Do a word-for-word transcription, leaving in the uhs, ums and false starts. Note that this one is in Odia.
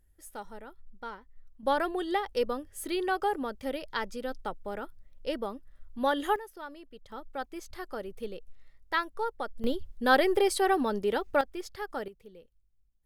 ସହର ବା ବରମୁଲ୍ଲା ଏବଂ ଶ୍ରୀନଗର ମଧ୍ୟରେ ଆଜିର ତପର ଏବଂ ମହ୍ଲଣସ୍ୱାମୀ ପୀଠ ପ୍ରତିଷ୍ଠା କରିଥିଲେ, ତାଙ୍କ ପତ୍ନୀ ନରେନ୍ଦ୍ରେଶ୍ୱର ମନ୍ଦିର ପ୍ରତିଷ୍ଠା କରିଥିଲେ ।